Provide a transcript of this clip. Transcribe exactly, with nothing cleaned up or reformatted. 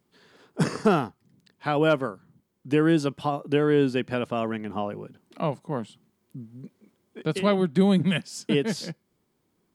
However, there is a po- there is a pedophile ring in Hollywood. Oh, of course. That's it, why we're doing this. It's